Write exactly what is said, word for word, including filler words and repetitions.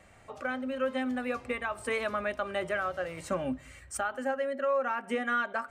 ઉપરાંત મિત્રો જેમ નવી અપડેટ આવશે એમાં મેં તમને જણાવતા રહીશું। સાથે સાથે મિત્રો રાજ્યના